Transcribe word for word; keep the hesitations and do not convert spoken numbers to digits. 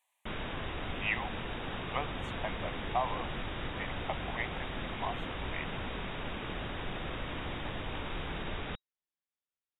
You will spend an hour getting acquainted with Master Vader.